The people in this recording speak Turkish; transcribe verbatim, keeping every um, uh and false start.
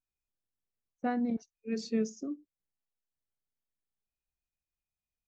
Sen ne işle uğraşıyorsun?